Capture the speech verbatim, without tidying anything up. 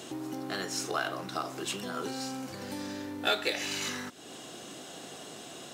And it's flat on top, as you notice. Okay.